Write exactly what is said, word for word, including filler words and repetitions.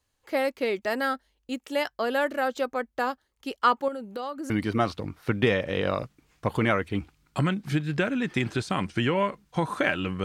खेळ खेळटना इतलें अलर्ट रावचें पडटा की आपण दोग hur mycket som helst om, för det är jag passionerad kring. Ja, men för det där är lite intressant, för jag har själv